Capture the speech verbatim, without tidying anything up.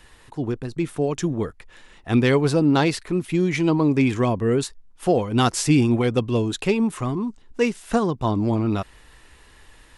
whip as before to work, and there was a nice confusion among these robbers, for, not seeing where the blows came from, they fell upon one another.